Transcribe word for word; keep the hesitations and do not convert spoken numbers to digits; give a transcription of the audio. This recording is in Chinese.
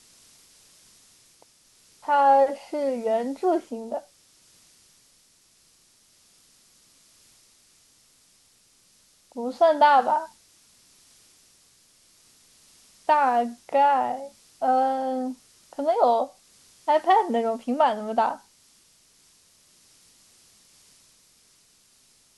它是圆柱形的。不算大吧？大概，嗯，可能有 iPad 那种平板那么大。